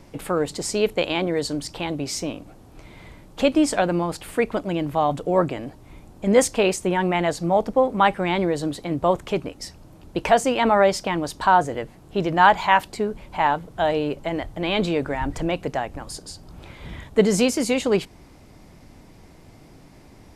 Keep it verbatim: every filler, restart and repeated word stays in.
first to see if the aneurysms can be seen. Kidneys are the most frequently involved organ. In this case, the young man has multiple microaneurysms in both kidneys. Because the M R I scan was positive, he did not have to have a, an, an angiogram to make the diagnosis. The disease is usually